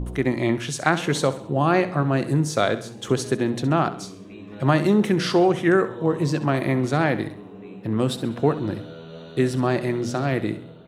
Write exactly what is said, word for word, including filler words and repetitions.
getting anxious, ask yourself, why are my insides twisted into knots? Am I in control here, or is it my anxiety? And most importantly, is my anxiety